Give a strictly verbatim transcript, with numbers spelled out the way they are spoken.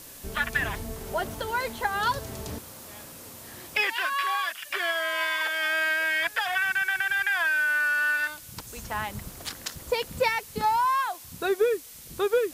What's the word, Charles? It's a catch game! We tied. Tic-tac-toe! Baby! Baby!